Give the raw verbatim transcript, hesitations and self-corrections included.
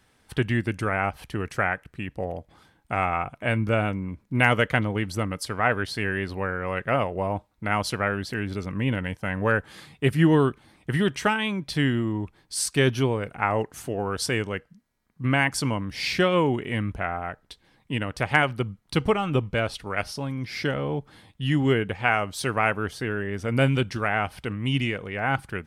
to do the draft to attract people. Uh, and then now that kind of leaves them at Survivor Series where like, oh, well, now Survivor Series doesn't mean anything. Where if you were if you were trying to schedule it out for, say, like maximum show impact, you know, to have the to put on the best wrestling show, you would have Survivor Series and then the draft immediately after